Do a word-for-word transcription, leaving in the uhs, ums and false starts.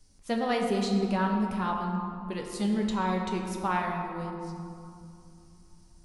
Civilization began in the cabin, but it soon retired to expire in the woods.